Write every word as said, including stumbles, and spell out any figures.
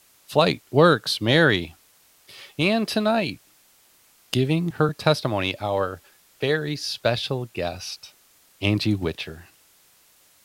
Flight Works Mary. And tonight, giving her testimony, our very special guest, Angie Witcher.